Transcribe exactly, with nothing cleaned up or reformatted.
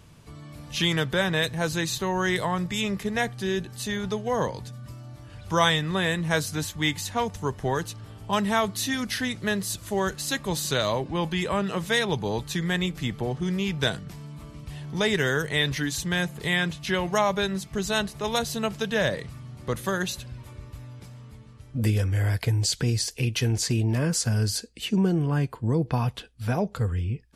Gina Bennett has a story on being connected to the world. Brian Lynn has this week's health report on how two treatments for sickle cell will be unavailable to many people who need them. Later, Andrew Smith and Jill Robbins present the lesson of the day. But first, the American Space Agency NASA's human-like robot Valkyrie